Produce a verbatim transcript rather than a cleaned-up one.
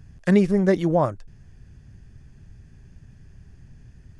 Anything that you want.